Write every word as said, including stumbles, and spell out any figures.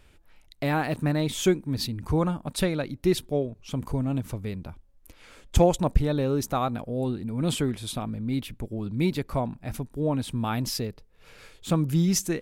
er, at man er i synk med sine kunder og taler i det sprog, som kunderne forventer. Torsten og Per lavede i starten af året en undersøgelse sammen med mediebureauet Mediacom af forbrugernes mindset, som viste,